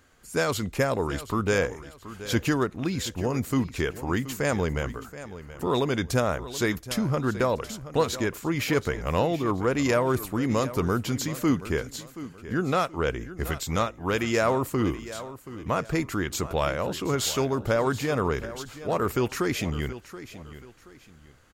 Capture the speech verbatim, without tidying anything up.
thousand calories per day. Secure at least one food kit for each family member. For a limited time, save two hundred dollars, plus get free shipping on all their Ready Hour three-month emergency food kits. You're not ready if it's not Ready Hour Foods. My Patriot Supply also has solar power generators, water filtration units,